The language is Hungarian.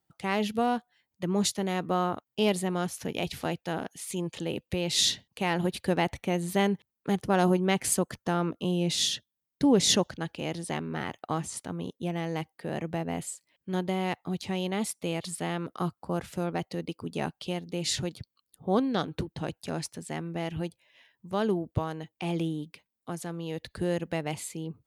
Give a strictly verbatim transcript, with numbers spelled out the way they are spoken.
lakásba, de mostanában érzem azt, hogy egyfajta szintlépés kell, hogy következzen, mert valahogy megszoktam, és túl soknak érzem már azt, ami jelenleg körbevesz. Na de, hogyha én ezt érzem, akkor fölvetődik ugye a kérdés, hogy honnan tudhatja azt az ember, hogy valóban elég az, ami őt körbeveszi,